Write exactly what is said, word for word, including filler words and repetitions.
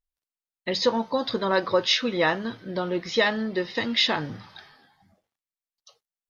Elle se rencontre dans la grotte Shulian dans le xian de Fengshan.